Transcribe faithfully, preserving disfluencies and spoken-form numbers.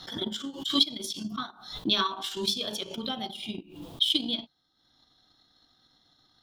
可能出出现的情况，你要熟悉而且不断的去训练。